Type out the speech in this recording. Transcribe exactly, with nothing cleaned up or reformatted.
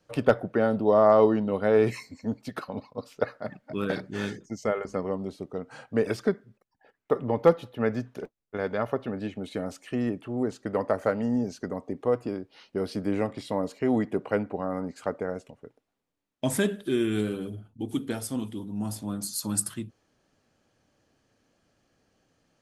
qui t'a coupé un doigt ou une oreille, tu commences à... Ouais, ouais. C'est ça le syndrome de Stockholm. Mais est-ce que, bon, toi, tu, tu m'as dit, la dernière fois, tu m'as dit, je me suis inscrit et tout. Est-ce que dans ta famille, est-ce que dans tes potes, il y, a, il y a aussi des gens qui sont inscrits ou ils te prennent pour un extraterrestre, en fait? En fait, euh, beaucoup de personnes autour de moi sont, sont inscrites